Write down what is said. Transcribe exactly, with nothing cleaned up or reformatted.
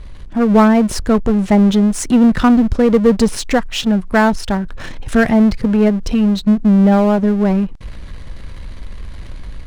Her wide scope of vengeance even contemplated the destruction of Graustark if her end could be obtained no other way.